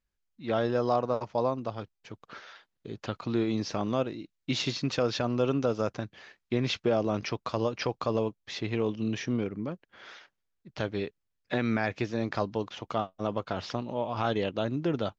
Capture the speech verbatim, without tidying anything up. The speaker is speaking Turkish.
Yaylalarda falan daha çok e, takılıyor insanlar. İ- İş için çalışanların da zaten geniş bir alan, çok kala, çok kalabalık bir şehir olduğunu düşünmüyorum ben. E, tabii en merkezin en kalabalık sokağına bakarsan o her yerde aynıdır da.